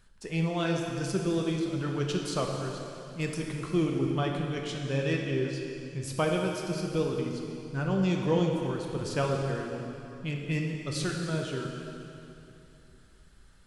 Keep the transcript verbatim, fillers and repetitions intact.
to analyze the disabilities under which it suffers, and to conclude with my conviction that it is, in spite of its disabilities, not only a growing force but a salutary one, and in a certain measure